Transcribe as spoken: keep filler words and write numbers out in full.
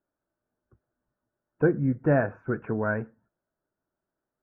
Don't you dare switch away!